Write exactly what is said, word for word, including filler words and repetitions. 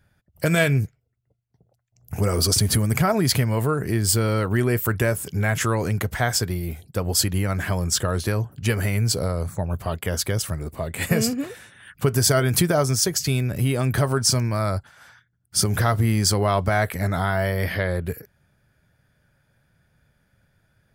And then what I was listening to when the Conleys came over is uh, Relay for Death, Natural Incapacity double C D on Helen Scarsdale. Jim Haynes, a former podcast guest, friend of the podcast, mm-hmm. put this out in two thousand sixteen. He uncovered some uh, some copies a while back, and I had